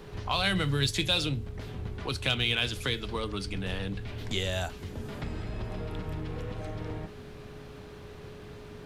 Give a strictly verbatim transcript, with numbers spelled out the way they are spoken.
All I remember is two thousand was coming, and I was afraid the world was going to end. Yeah.